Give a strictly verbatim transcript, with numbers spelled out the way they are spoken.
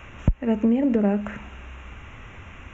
ратмир дурак